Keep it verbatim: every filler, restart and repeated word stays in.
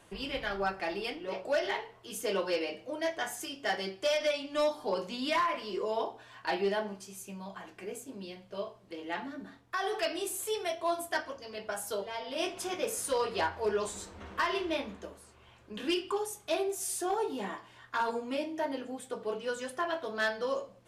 en agua caliente, lo cuelan y se lo beben. Una tacita de té de hinojo diario ayuda muchísimo al crecimiento de la mama. Algo que a mí sí me consta porque me pasó: la leche de soya o los alimentos ricos en soya aumentan el gusto. Por Dios, yo estaba tomando